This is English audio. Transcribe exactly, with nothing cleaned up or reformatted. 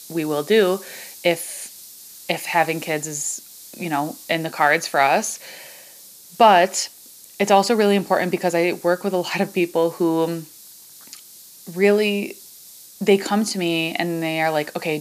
we will do if, if having kids is, you know, in the cards for us. But it's also really important because I work with a lot of people who really, they come to me and they are like, okay,